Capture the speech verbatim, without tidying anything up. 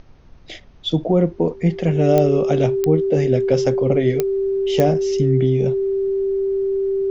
Su cuerpo es trasladado a las puertas de la Casa Correo, ya sin vida.